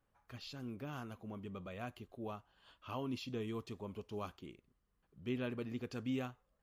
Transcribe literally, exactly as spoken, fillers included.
kashangaa na kumwambia baba yake kuwa haoni shida yoyote kwa mtoto wake. Bela alibadilika tabia